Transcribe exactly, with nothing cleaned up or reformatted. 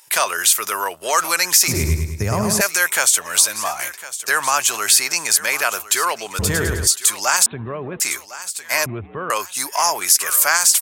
colors for their award-winning seating. They always have their customers in mind. Their modular seating is made out of durable materials to last and grow with you. And with Burrow, you always get fast,